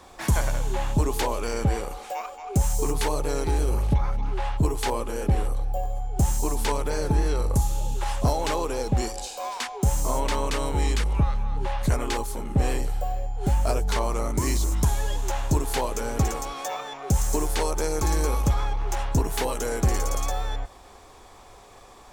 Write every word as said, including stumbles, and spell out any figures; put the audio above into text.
Who the fuck that is? Who the fuck that is? Who the fuck that is? Who the fuck that is? I don't know that bitch. I don't know them either. Kinda look familiar. I done called amnesia. Who the fuck that is? Who the fuck that is? Who the fuck that is?